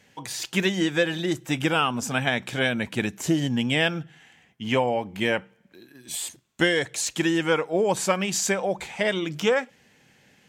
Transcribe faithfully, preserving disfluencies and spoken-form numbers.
Jag skriver lite grann såna här krönikor i tidningen. Jag eh, spökskriver Åsa, Nisse och Helge.